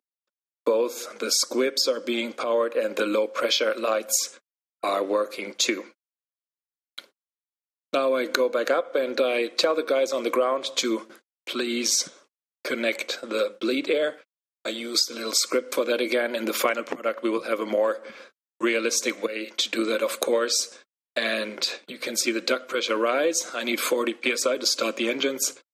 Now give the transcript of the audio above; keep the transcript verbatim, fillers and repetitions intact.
both the squibs are being powered and the low pressure lights are working too. Now I go back up and I tell the guys on the ground to please connect the bleed air. I used a little script for that again. In the final product we will have a more realistic way to do that, of course. And you can see the duct pressure rise. I need forty P S I to start the engines.